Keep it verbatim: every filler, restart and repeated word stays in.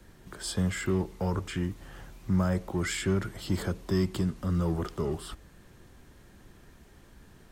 sensual orgy, Mike was sure he had taken an overdose.